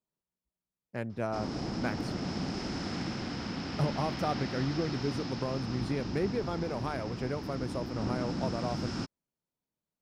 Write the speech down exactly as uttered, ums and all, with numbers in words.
And, uh, Max. Oh, off topic. Are you going to visit LeBron's museum? Maybe if I'm in Ohio, which I don't find myself in Ohio all that often.